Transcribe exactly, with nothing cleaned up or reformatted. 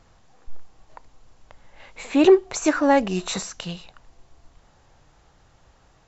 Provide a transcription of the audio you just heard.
фильм психологический